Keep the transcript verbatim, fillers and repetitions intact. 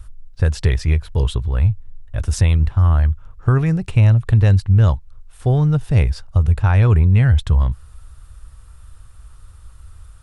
said Stacy explosively, at the same time hurling the can of condensed milk full in the face of the coyote nearest to him.